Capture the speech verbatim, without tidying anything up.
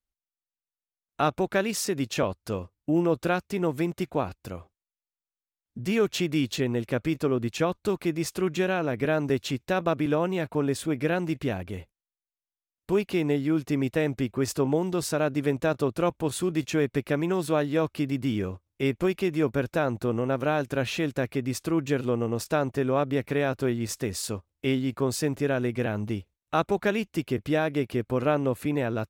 Apocalisse diciotto, uno ventiquattro. Dio ci dice nel capitolo diciotto che distruggerà la grande città Babilonia con le sue grandi piaghe. Poiché negli ultimi tempi questo mondo sarà diventato troppo sudicio e peccaminoso agli occhi di Dio, e poiché Dio pertanto non avrà altra scelta che distruggerlo nonostante lo abbia creato egli stesso, egli consentirà le grandi, apocalittiche piaghe che porranno fine alla